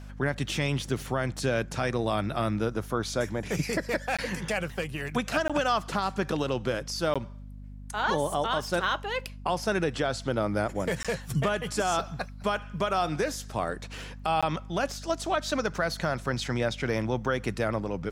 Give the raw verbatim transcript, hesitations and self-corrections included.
We're going to have to change the front uh, title on, on the, the first segment here. I can kind of figured. We kind of went off topic a little bit, so... Us? Well, I'll, off I'll send, topic? I'll send an adjustment on that one. but uh, but but on this part, um, let's let's watch some of the press conference from yesterday, and we'll break it down a little bit